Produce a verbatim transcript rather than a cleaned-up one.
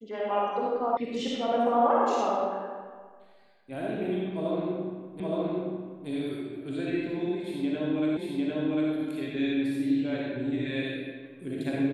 Cem haftalık tatil, yurt dışı planları falan var mı şu anlık? Yani benim alanım alanım e, özel eğitim olduğu için genel olarak Türkiye'de mesleği icra etmeyi ve öyle kendim